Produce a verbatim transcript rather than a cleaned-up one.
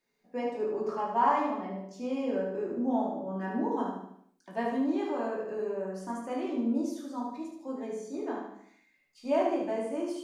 Ça peut être, heu, au travail, en amitié, heu heu, ou en ou en amour, va venir, heu heu, s'installer une mise sous emprise progressive qui, elle, est basée